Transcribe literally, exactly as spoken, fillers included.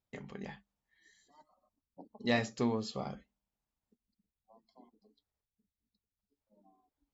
Tiempo ya. Ya estuvo suave.